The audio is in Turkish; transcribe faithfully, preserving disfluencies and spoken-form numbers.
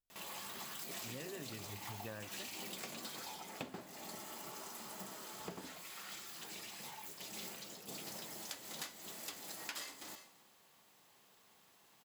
Nereleri geziyorsunuz genellikle?